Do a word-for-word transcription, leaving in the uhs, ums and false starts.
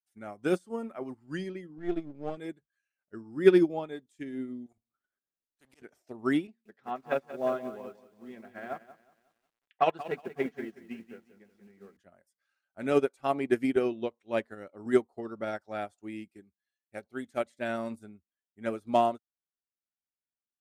Now, this one, I would really, really wanted, I really wanted to, to get it three. The contest line was three and a half. I'll just take the Patriots defense against the New York Giants. I know that Tommy DeVito looked like a, a real quarterback last week and had three touchdowns, and, you know, his mom